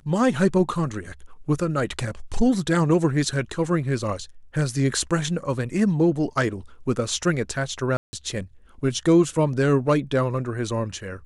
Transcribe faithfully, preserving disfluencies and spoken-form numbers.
My hypochondriac, with a nightcap pulled down over his head covering his eyes, has the expression of an immobile idol with a string attached around his chin, which goes from there right down under his armchair.